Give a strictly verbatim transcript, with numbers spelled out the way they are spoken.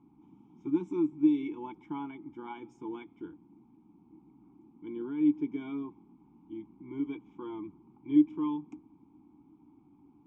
So this is the electronic drive selector. When you're ready to go, you move it from neutral